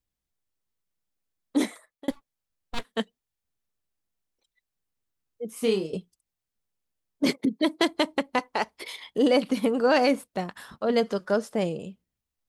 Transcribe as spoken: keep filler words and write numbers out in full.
Sí. Le tengo esta. ¿O le toca a usted?